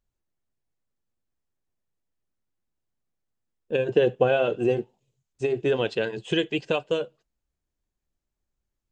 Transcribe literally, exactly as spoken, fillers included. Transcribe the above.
Evet, evet, bayağı zevk, zevkli bir maç yani. Sürekli iki tarafta